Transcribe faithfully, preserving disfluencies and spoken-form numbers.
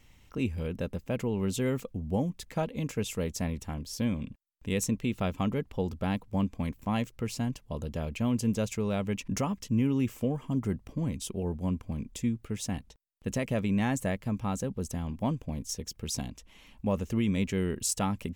likelihood that the Federal Reserve won't cut interest rates anytime soon. The S and P five hundred pulled back one point five percent, while the Dow Jones Industrial Average dropped nearly four hundred points, or one point two percent. The tech-heavy NASDAQ Composite was down one point six percent, while the three major stock